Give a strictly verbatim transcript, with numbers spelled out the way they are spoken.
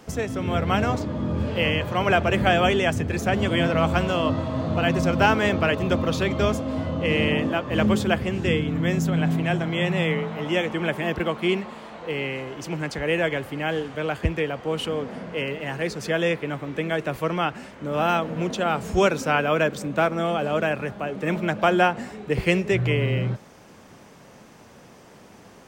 Somos hermanos, eh, formamos la pareja de baile hace tres años que venimos trabajando para este certamen, para distintos proyectos. Eh, la, el apoyo de la gente inmenso en la final también. Eh, el día que estuvimos en la final de Pre-Cosquín, eh, hicimos una chacarera que al final ver la gente, el apoyo eh, en las redes sociales, que nos contenga de esta forma, nos da mucha fuerza a la hora de presentarnos, a la hora de respaldar. Tenemos una espalda de gente que...